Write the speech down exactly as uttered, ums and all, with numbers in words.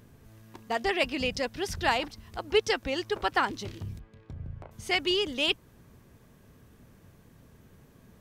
that the regulator prescribed a bitter pill to Patanjali. SEBI late